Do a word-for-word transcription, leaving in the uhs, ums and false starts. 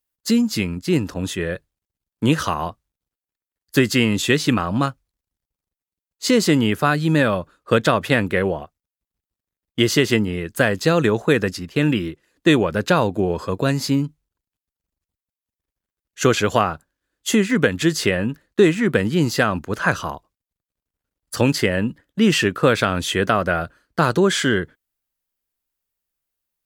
金景进同学，你好，最近学习忙吗？谢谢你发 email 和照片给我，也谢谢你在交流会的几天里对我的照顾和关心。说实话，去日本之前对日本印象不太好。从前历史课上学到的大多是